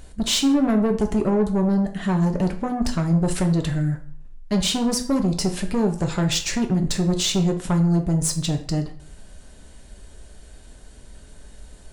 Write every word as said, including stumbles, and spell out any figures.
But she remembered that the old woman had at one time befriended her, and she was ready to forgive the harsh treatment to which she had finally been subjected.